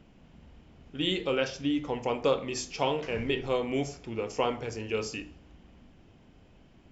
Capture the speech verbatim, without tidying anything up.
Lee allegedly confronted Miss Chung and made her move to the front passenger seat